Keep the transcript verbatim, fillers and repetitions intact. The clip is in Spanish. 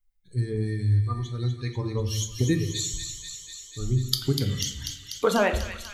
Eh, vamos adelante con los quereres. Cuéntanos. Pues a ver.